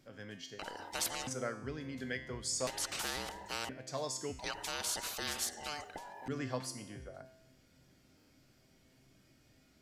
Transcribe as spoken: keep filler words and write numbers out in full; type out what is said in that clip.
of image data. This means that I really need to make those subs. A telescope really helps me do that.